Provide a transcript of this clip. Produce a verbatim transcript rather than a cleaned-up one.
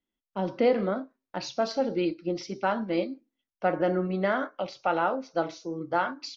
El terme es fa servir principalment per denominar els palaus dels soldans